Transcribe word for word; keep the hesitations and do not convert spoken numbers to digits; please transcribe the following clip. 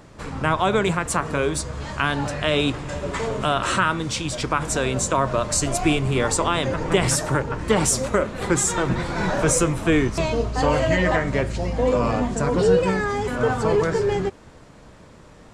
Now, I've only had tacos and a uh, ham and cheese ciabatta in Starbucks since being here, so I am desperate, desperate for some for some food. So here you can get uh, tacos, I think. Uh,